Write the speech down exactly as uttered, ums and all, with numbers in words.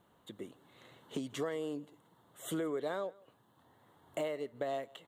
to be. He drained fluid out, added back